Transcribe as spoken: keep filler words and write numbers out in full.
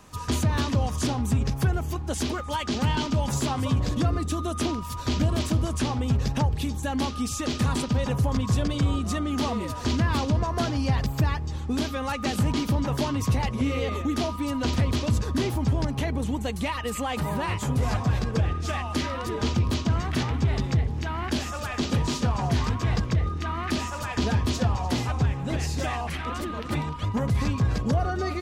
Sound off, chumsy. Finna flip the script like round off, summy. Yummy to the tooth, bitter to the tummy. Help keeps that monkey shit constipated for me. Jimmy, Jimmy Rummy. Now, where my money at, fat? Living like that Ziggy from the Funnies cat, yeah. We both be in the papers. Me from pulling capers with a gat, it's like that. True that, true that, that. Repeat, what a nigga